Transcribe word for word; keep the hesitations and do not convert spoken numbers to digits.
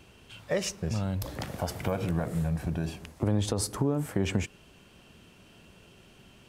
Echt nicht? Nein. Was bedeutet Rappen denn für dich? Wenn ich das tue, fühle ich mich